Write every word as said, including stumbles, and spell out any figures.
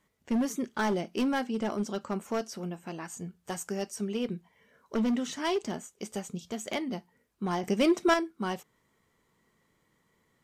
Wir müssen alle immer wieder unsere Komfortzone verlassen. Das gehört zum Leben. Und wenn du scheiterst, ist das nicht das Ende. Mal gewinnt man, mal